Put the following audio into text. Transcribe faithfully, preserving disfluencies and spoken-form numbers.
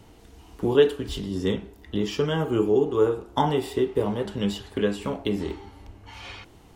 Pour être utilisés, les chemins ruraux doivent en effet permettre une circulation aisée.